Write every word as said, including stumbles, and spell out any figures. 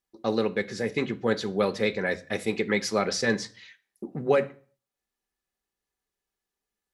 a little bit, because I think your points are well taken. I, I think it makes a lot of sense. What